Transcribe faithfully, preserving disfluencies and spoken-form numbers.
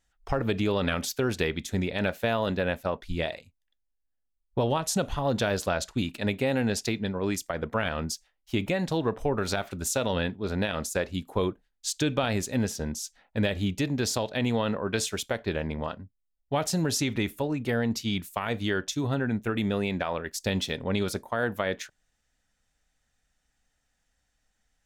part of a deal announced Thursday between the N F L and N F L P A. While Watson apologized last week, and again in a statement released by the Browns, he again told reporters after the settlement was announced that he, quote, stood by his innocence, and that he didn't assault anyone or disrespected anyone. Watson received a fully guaranteed five-year, two hundred thirty million dollars extension when he was acquired via